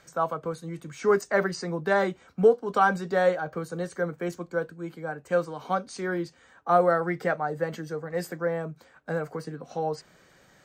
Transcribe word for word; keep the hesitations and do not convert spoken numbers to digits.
stuff. I post on YouTube Shorts every single day, multiple times a day. I post on Instagram and Facebook throughout the week. I got a Tales of the Hunt series uh, where I recap my adventures over on Instagram. And then, of course, I do the hauls.